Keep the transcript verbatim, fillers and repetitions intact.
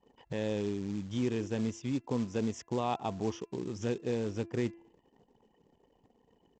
е, діри замість вікон, замість скла, або ж е, закрити